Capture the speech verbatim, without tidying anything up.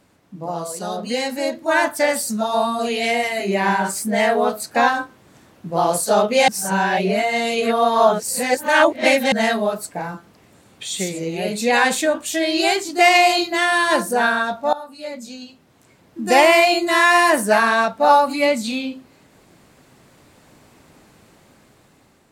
Bo sobie wypłacę swoje jasne łocka, bo sobie zajeją znał pewne łocka. Przyjedź, Jasiu, przyjedź, dej na zapowiedzi, dej na zapowiedzi.